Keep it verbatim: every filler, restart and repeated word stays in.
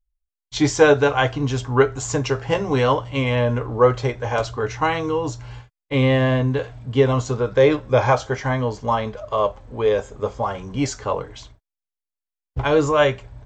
She said that I can just rip the center pinwheel and rotate the half square triangles and get them so that they the half square triangles lined up with the flying geese colors. I was like,